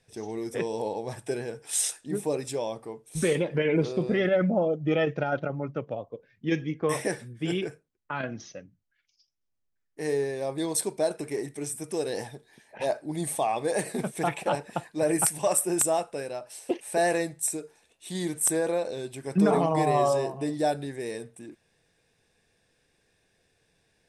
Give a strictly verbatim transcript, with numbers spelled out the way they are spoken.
Ti ho Eh, voluto mettere in fuorigioco. Bene, bene, lo Eh, scopriremo direi tra, tra molto poco. Io dico V. Hansen. E abbiamo scoperto che il presentatore è un infame perché la risposta esatta era Ferenc Hilzer, eh, giocatore ungherese No! degli anni venti.